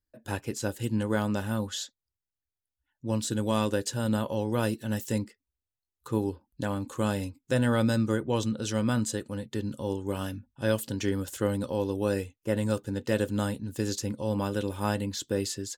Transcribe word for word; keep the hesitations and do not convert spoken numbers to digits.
packets I've hidden around the house. Once in a while they turn out all right and I think, cool, now I'm crying. Then I remember it wasn't as romantic when it didn't all rhyme. I often dream of throwing it all away, getting up in the dead of night and visiting all my little hiding spaces,